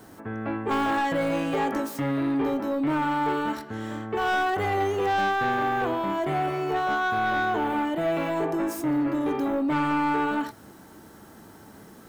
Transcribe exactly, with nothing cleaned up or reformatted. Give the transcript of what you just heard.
Areia do fundo do mar, areia, areia, areia do fundo do mar.